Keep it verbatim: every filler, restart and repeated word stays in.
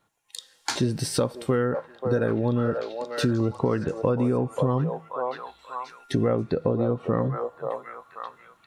which is the software that I wanted to record the audio from, to route the audio from.